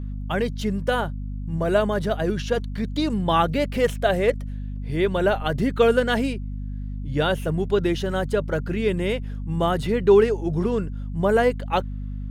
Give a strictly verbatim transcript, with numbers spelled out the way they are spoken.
आणि चिंता मला माझ्या आयुष्यात किती मागे खेचताहेत हे मला आधी कळलं नाही. या समुपदेशनाच्या प्रक्रियेने माझे डोळे उघडून मला एक आ